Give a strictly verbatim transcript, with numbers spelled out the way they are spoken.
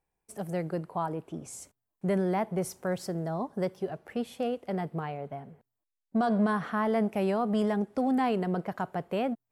of their good qualities. Then let this person know that you appreciate and admire them. Magmahalan kayo bilang tunay na magkakapatid